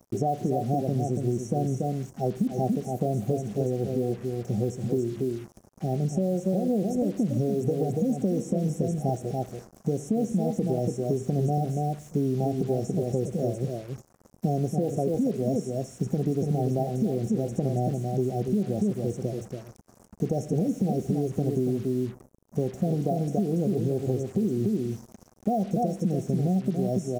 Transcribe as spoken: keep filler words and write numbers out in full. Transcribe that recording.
Exactly what happens is we send I P packets from host A over here to host B. Um, and so what we're expecting here is that when host A sends this packet, the source M A C address is going to match the M A C address of host A. And the source I P address is going to be this nine dot two, and so that's going to match the I P address of host A. The destination I P is going to be the twenty dot two over here host B, but the destination M A C address